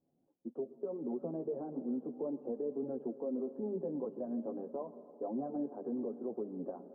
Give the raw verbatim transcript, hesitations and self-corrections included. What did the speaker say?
독점 노선에 대한 운수권 재배분열 조건으로 승인된 것이라는 점에서 영향을 받은 것으로 보입니다.